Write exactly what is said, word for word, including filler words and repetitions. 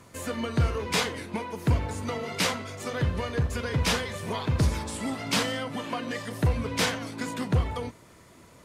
Similar to way, motherfuckers know I'm coming, so they run into their graves. Rock, swoop down with my nigga from the back, cause corrupt don't